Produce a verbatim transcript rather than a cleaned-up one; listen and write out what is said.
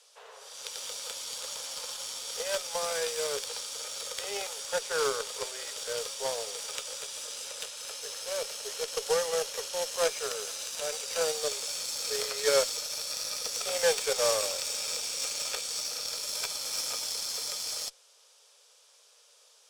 And my uh, steam pressure relief has blown. Success, we get the boiler up to full pressure. Time to turn the, the uh, steam engine on.